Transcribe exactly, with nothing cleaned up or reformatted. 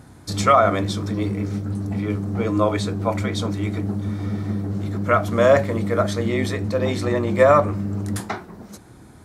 To try, I mean, it's something, you, if, if you're a real novice at pottery, it's something you could, you could perhaps make and you could actually use it dead easily in your garden.